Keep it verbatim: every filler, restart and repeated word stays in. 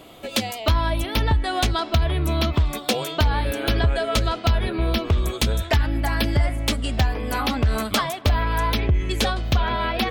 Yeah. Boy, you love the way my body move. Boy, you love the way my body move. Dan dan, let's boogie down now, now. My body is on fire.